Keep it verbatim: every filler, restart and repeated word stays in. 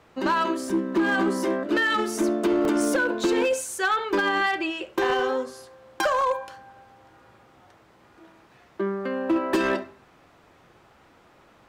Mouse, mouse, mouse, so chase somebody else. Gulp!